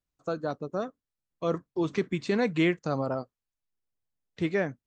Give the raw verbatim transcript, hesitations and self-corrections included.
जाता था और उसके पीछे ना गेट था हमारा, ठीक है।